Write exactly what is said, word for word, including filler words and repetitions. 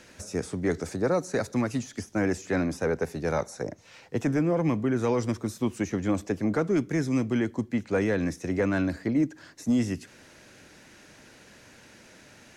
Все субъекты Федерации автоматически становились членами Совета Федерации. Эти две нормы были заложены в Конституцию еще в девяносто третьем году и призваны были купить лояльность региональных элит, снизить